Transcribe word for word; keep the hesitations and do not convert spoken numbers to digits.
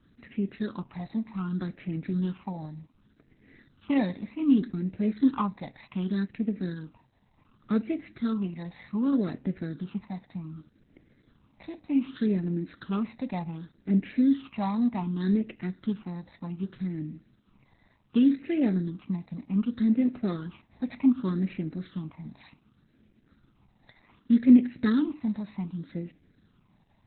future, or present time by changing their form. Third, if you need one, place an object straight after the verb. Objects tell readers who or what the verb is affecting. Keep these three elements close together and choose strong, dynamic, active verbs where you can. These three elements make an independent clause which can form a simple sentence. You can expand simple sentences